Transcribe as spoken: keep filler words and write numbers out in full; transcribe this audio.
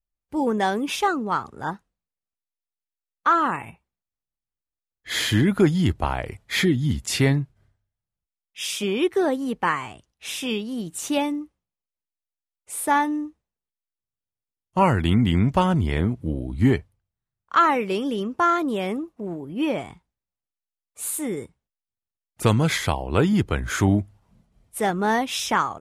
不能上网了。二，十个一百是一千。十个一百是一千。三，二零零八年五月。二零零八年五月。四，怎么少了一本书？怎么少